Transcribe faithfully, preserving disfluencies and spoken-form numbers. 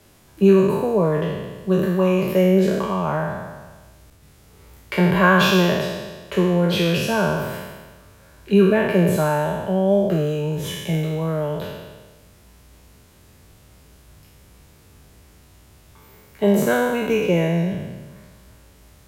You accord with the way things are. Compassionate towards yourself, you reconcile all beings in the world. And so we begin